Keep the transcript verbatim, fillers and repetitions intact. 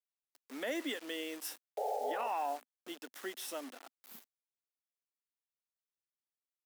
Maybe it means y'all need to preach sometime.